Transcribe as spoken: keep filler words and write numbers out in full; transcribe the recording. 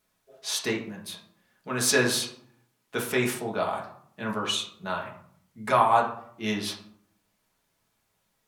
statement when it says the faithful God in verse nine. God is